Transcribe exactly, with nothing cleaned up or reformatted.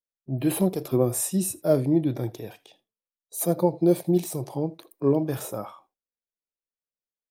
deux cent quatre-vingt-six avenue de Dunkerque, cinquante-neuf mille cent trente Lambersart